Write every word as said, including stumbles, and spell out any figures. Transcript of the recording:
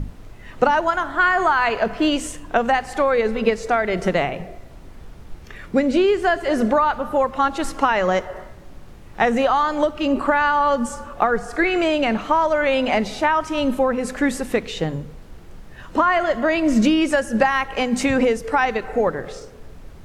But I want to highlight a piece of that story as we get started today. When Jesus is brought before Pontius Pilate, as the onlooking crowds are screaming and hollering and shouting for his crucifixion, Pilate brings Jesus back into his private quarters.